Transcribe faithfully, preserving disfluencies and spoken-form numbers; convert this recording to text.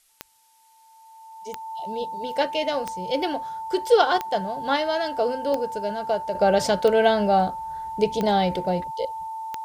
じ、み、見かけ倒し。え、でも、靴はあったの？前はなんか運動靴がなかったから、シャトルランができないとか言って。